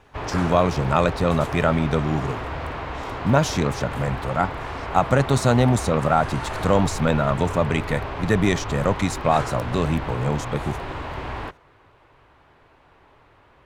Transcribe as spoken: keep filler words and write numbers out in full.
Čúval, že naletel na pyramídovú hru. Našiel však mentora a preto sa nemusel vrátiť k trom smenám vo fabrike, kde by ešte roky splácal dlhy po neúspechu.